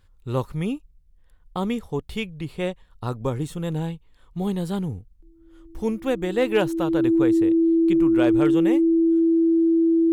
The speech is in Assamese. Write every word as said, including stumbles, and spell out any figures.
লক্ষ্মী, আমি সঠিক দিশে আগবাঢ়িছো নে নাই মই নাজানো। ফোনটোৱে বেলেগ ৰাস্তা এটা দেখুৱাইছে কিন্তু ড্ৰাইভাৰজনে